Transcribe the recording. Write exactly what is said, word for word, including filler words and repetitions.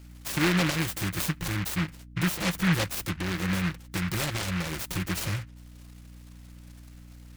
Ohne majestätische Prinzen, bis auf den Letztgeborenen, denn der war majestätischer.